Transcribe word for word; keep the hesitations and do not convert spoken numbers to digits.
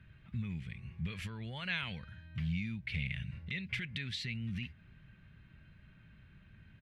moving, but for one hour, you can. Introducing the